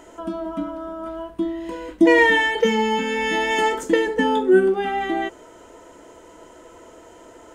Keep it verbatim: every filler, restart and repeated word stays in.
And it's been the ruin.